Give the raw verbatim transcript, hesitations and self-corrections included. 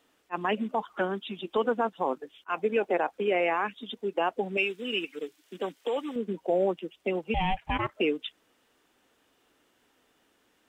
a mais importante de todas as rodas. A biblioterapia é a arte de cuidar por meio do livro. Então, todos os encontros têm o viés terapêutico.